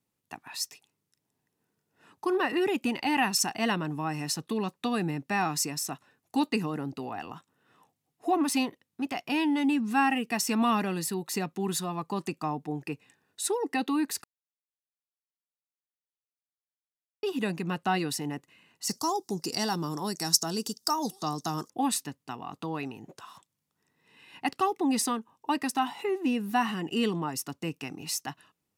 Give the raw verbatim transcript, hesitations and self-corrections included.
riittävästi. Kun mä yritin erässä elämänvaiheessa tulla toimeen pääasiassa kotihoidon tuella, huomasin, miten ennen niin värikäs ja mahdollisuuksia pursuava kotikaupunki sulkeutui yksi. Vihdoinkin mä tajusin, että se kaupunkielämä on oikeastaan liki kauttaaltaan ostettavaa toimintaa. Että kaupungissa on oikeastaan hyvin vähän ilmaista tekemistä,